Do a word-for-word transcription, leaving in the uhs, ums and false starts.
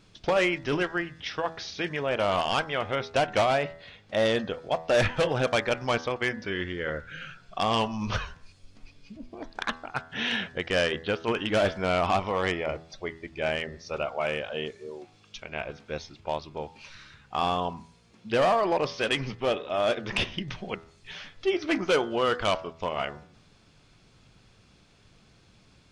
Play Delivery Truck Simulator. I'm your host, That Guy, and what the hell have I gotten myself into here? Um. Okay, just to let you guys know, I've already uh, tweaked the game so that way it, it'll turn out as best as possible. Um, there are a lot of settings, but uh, the keyboard, these things don't work half the time.